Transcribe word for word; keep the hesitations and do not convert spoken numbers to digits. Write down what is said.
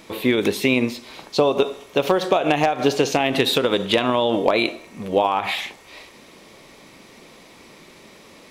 A few of the scenes. So the, the first button I have just assigned to sort of a general white wash.